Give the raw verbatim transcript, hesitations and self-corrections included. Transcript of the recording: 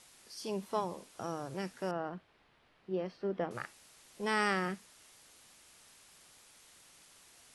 信奉呃那个耶稣的嘛。那